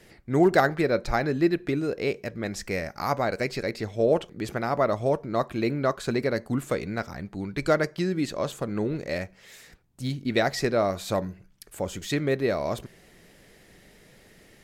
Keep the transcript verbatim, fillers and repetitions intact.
Nogle gange bliver der tegnet lidt et billede af, at man skal arbejde rigtig, rigtig hårdt. Hvis man arbejder hårdt nok, længe nok, så ligger der guld for enden af regnbuen. Det gør der givetvis også for nogle af de iværksættere, som får succes med det, og også